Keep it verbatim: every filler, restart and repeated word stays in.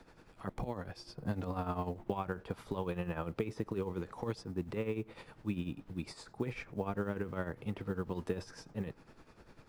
are porous and allow water to flow in and out. Basically, over the course of the day, we we squish water out of our intervertebral discs, and it